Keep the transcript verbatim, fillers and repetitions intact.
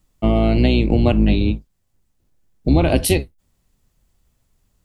अ, नहीं, उमर नहीं। उमर अच्छे।